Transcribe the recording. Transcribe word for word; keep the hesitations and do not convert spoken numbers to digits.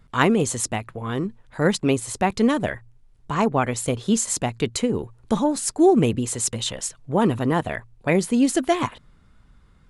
I may suspect one, Hurst may suspect another. Bywater said he suspected two. The whole school may be suspicious, one of another. Where's the use of that?